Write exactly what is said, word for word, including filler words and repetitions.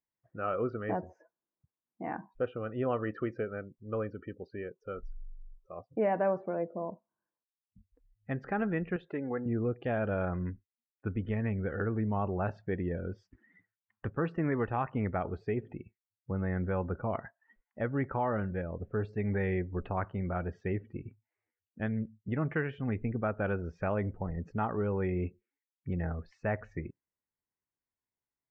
No, it was amazing. That's, yeah. Especially when Elon retweets it and then millions of people see it. So it's, it's awesome. Yeah, that was really cool. And it's kind of interesting when you look at um, the beginning, the early Model S videos. The first thing they were talking about was safety when they unveiled the car. Every car unveiled, the first thing they were talking about is safety. And you don't traditionally think about that as a selling point. It's not really, you know, sexy.